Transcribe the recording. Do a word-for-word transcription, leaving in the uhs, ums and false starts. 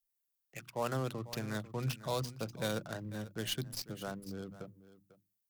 Der Vorname drückt den Wunsch aus, dass er eine Beschützerin möge.